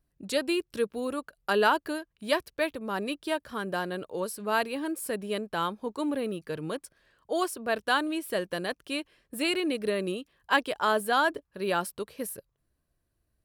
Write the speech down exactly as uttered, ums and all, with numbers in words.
جدید تریپورُک علاقہٕ یتھ پٮ۪ٹھ مانیکیا خاندانن اوس واریاہن صٔدین تام حکمرٲنی کٔرمٕژ، اوس برطانوی سلطنت کہِ زیر نگرٲنی اکہِ آزاد ریاستُک حصہٕ۔